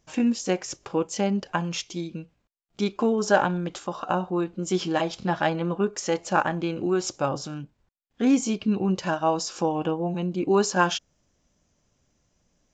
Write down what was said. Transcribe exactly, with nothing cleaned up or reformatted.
fünf sechs prozent anstiegen. Die kurse am Mittwoch erholten sich leicht nach einem Rücksetzer an den U S-Börsen. Risiken und Herausforderungen. Die U S A